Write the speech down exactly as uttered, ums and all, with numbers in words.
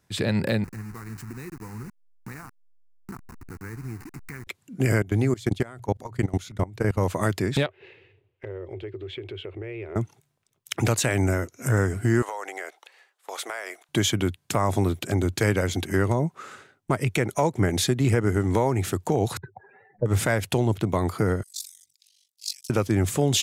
En, en, en waarin ze beneden wonen. Maar ja, nou, dat weet ik niet. Ik kijk de, de nieuwe Sint-Jacob, ook in Amsterdam, tegenover Artis. Ja. Uh, ontwikkeld door Sintes Achmea. Dat zijn uh, uh, huurwoningen, volgens mij tussen de twaalfhonderd en de tweeduizend euro. Maar ik ken ook mensen die hebben hun woning verkocht, hebben vijf ton op de bank gezet, dat in een fonds